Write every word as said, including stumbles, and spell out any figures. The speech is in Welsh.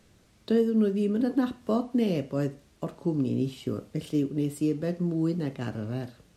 Doeddwn nhw ddim yn adnabod neb oedd o'r cwmni neithiwr, felly wnes i yfed mwy nag arfer.